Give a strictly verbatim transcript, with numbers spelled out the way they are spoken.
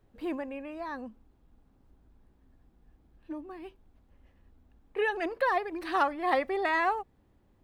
พิมพ์อันนี้หรือยังรู้ไหมเรื่องนั้นกลายเป็นข่าวใหญ่ไปแล้ว